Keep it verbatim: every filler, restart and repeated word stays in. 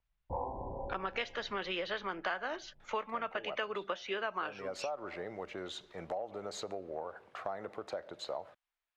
Amb aquestes masies esmentades, forma una petita agrupació de masos. The Assad regime, which is involved in a civil war, trying to protect itself.